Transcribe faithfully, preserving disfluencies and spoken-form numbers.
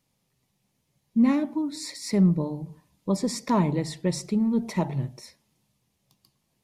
Nabu's symbol was a stylus resting on the tablet.